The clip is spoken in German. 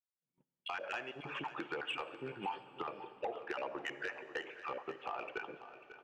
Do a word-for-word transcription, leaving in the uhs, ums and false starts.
Einige Fluggesellschaften mussten dann Aufgabegepäck extra bezahlt werden.